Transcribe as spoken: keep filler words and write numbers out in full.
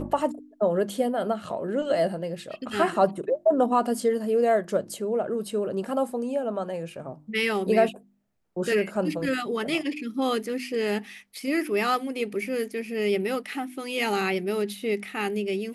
八九月份，我说天呐，那好热呀！它那个时候是的，还好，九月份的话，它其实它有点儿转秋了，入秋了。你看到枫叶了吗？那个时候没有没有。应该是不对，是看枫叶就是我那个时候，就是其实主要目的不是，就是也没有看枫叶啦，也没有去看那个樱